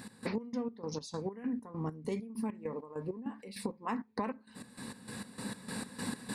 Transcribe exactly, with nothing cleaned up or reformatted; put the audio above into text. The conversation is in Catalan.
Alguns autors asseguren que el mantell inferior de la Lluna és format per